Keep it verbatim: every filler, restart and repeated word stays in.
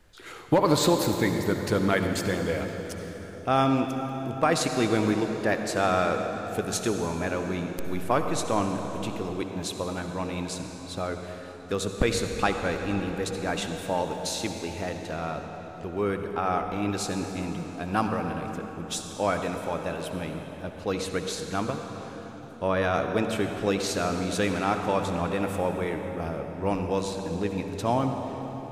What were the sorts of things that uh, made him stand out? Um, basically, when we looked at, uh, for the Stillwell matter, we, we focused on a particular witness by the name of Ron Anderson. So there was a piece of paper in the investigation file that simply had uh, the word R. Anderson and a number underneath it, which I identified that as me, a police registered number. I uh, went through police uh, museum and archives and identified where uh, Ron was and living at the time.